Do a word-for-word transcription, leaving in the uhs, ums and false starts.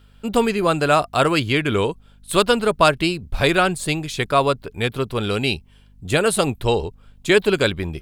పంతొమ్మిది వందల అరవై ఏడులో స్వతంత్ర పార్టీ భైరాన్ సింగ్ షెకావత్ నేతృత్వంలోని జనసంఘ్తో చేతులు కలిపింది.